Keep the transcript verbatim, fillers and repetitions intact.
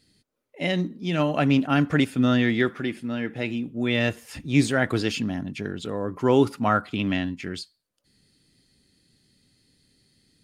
And, you know, I mean, I'm pretty familiar, you're pretty familiar, Peggy, with user acquisition managers or growth marketing managers.